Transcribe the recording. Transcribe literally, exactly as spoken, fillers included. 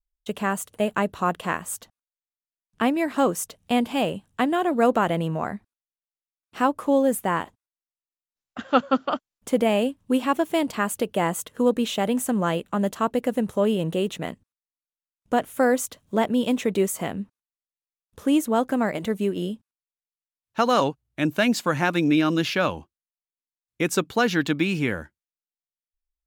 Jacast A I podcast. I'm your host, and hey, I'm not a robot anymore. How cool is that? Today, we have a fantastic guest who will be shedding some light on the topic of employee engagement. But first, let me introduce him. Please welcome our interviewee. Hello, and thanks for having me on the show. It's a pleasure to be here.